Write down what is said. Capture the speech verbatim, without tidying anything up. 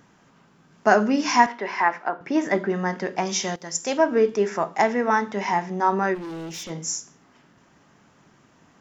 But we have to have a peace agreement to ensure the stability for everyone to have normal relations.